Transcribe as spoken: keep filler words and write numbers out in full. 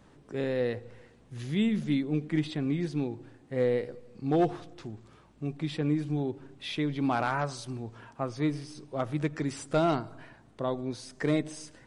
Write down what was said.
é, vive um cristianismo é, morto, um cristianismo cheio de marasmo. Às vezes a vida cristã, para alguns crentes,